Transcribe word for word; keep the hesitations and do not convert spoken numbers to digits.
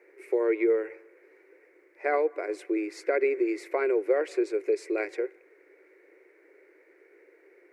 for your help as we study these final verses of this letter.